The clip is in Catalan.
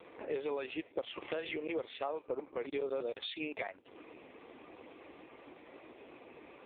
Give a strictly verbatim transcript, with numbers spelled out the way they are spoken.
és elegit per sufragi universal per un període de cinc anys.